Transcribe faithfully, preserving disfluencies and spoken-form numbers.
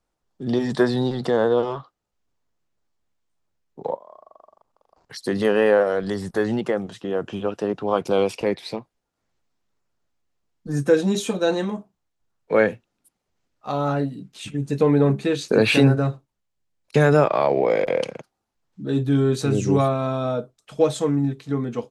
Les États-Unis, le Canada. Ouah, je te dirais euh, les États-Unis quand même, parce qu'il y a plusieurs territoires avec l'Alaska et tout ça. Les États-Unis sur dernier mot? Ouais. Ah, tu étais tombé dans le piège, c'était La le Chine. Canada. Canada. Ah ouais. Et de, ça se joue à trois cent mille kilomètres,